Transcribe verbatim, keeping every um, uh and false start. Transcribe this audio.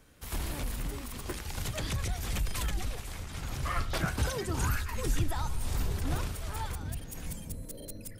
住！不许走！